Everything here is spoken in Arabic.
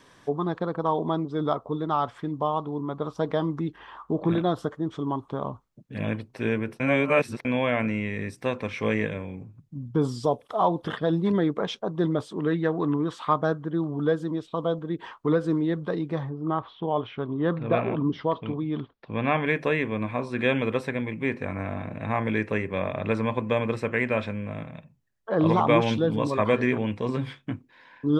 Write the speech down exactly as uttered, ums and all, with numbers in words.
ومنها كده كده ومنزل كلنا عارفين بعض، والمدرسة جنبي، وكلنا ساكنين في المنطقة. يعني بت بت انا ده اساس ان هو يعني يستهتر شويه او. بالظبط، او تخليه ما يبقاش قد المسؤوليه، وانه يصحى بدري ولازم يصحى بدري، ولازم يبدا يجهز نفسه علشان طب يبدا، انا والمشوار طب, طويل. طب انا اعمل ايه طيب؟ انا حظي جاي المدرسه جنب البيت يعني. هعمل ايه طيب؟ لازم اخد بقى مدرسه بعيده عشان اروح لا بقى مش ون- لازم ولا واصحى بدري حاجه. وانتظم؟